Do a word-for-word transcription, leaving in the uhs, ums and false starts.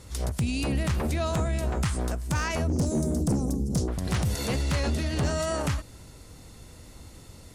Feel it furious, the fire moon. Let there be love.